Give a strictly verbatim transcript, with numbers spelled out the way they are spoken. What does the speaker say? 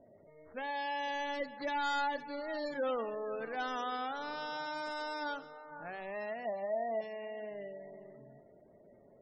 सजाद रो रहा है।